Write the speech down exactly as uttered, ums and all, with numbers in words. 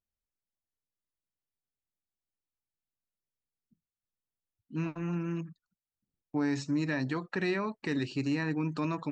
Mm, pues mira, yo creo que elegiría algún tono